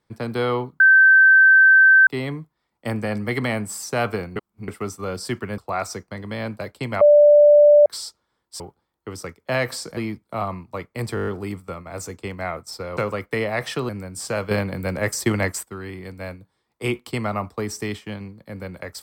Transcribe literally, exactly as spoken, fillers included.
Nintendo game, and then Mega Man seven, which was the Super Nintendo classic Mega Man that came out. So it was like X, and um, like interleave them as they came out. So, so like they actually, and then seven, and then X two and X three, and then eight came out on PlayStation, and then X